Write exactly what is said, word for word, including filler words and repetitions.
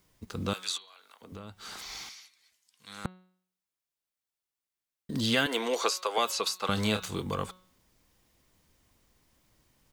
да, визуального, да. Я не мог оставаться в стороне от выборов.